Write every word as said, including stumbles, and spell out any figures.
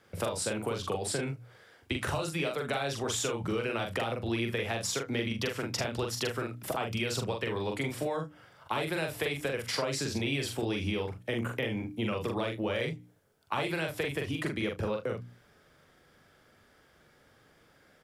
Felsenquez Golson, because the other guys were so good, and I've got to believe they had certain, maybe different templates, different ideas of what they were looking for. I even have faith that if Trice's knee is fully healed and, and you know, the right way, I even have faith that he could be a pillar.